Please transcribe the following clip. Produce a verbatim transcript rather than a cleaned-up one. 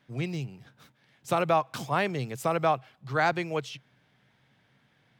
winning. It's not about climbing. It's not about grabbing what's